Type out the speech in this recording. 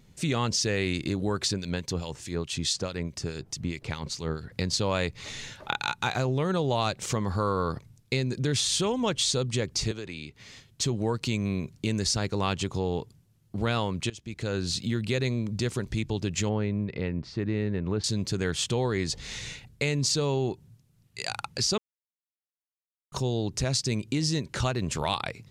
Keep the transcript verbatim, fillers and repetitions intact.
fiance, it works in the mental health field. She's studying to to be a counselor, and so I, I I learn a lot from her. And there's so much subjectivity to working in the psychological realm, just because you're getting different people to join and sit in and listen to their stories, and so some testing isn't cut and dry.